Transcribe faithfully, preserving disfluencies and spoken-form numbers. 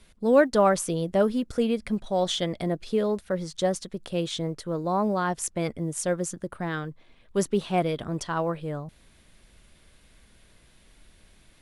Lord Darcy, though he pleaded compulsion and appealed for his justification to a long life spent in the service of the crown, was beheaded on Tower Hill.